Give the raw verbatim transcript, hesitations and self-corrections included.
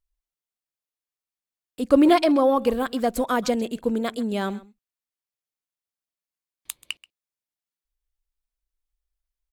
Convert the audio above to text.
ikumi na ĩmwe wongerera ithatũ anja nĩ ikumi na inya.